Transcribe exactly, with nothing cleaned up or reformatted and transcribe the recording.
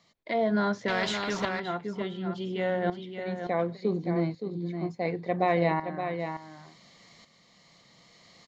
É, nossa, eu é, acho nossa, que o home office hoje em dia é um diferencial absurdo, né? A gente consegue trabalhar, trabalhar